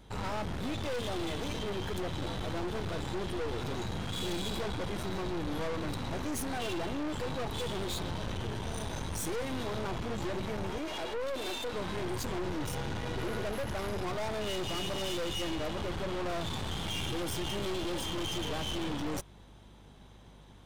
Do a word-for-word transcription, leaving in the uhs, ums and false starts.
ఆ డీటెయిల్ అనేది నేను ఇక్కడ చెప్తున్నాను. అదంతా బడ్జెట్లో ఎందుకంటే ప్రతి సినిమా ఇన్వాల్వ్మెంట్ ప్రతి సినిమా అన్నిటికీ ఒకే కనెక్షన్ సేమ్ ఉన్నప్పుడు జరిగింది అదే మెథడ్ ఉపయోగించి మనం చేస్తాం. ఎందుకంటే దాని మొదలైన నేను కాంప్రమైజ్ అయిపోయాను కాబట్టి ఎక్కడ కూడా ఏదో సెటిల్మెంట్ చేసుకోవచ్చు డాక్యుమెంట్ చేసి